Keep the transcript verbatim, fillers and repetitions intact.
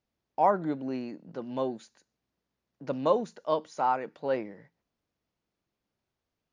arguably the most the most upsided player